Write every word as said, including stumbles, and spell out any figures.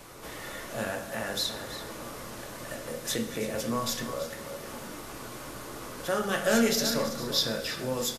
uh, as uh, simply as masterwork. Some of my earliest historical research was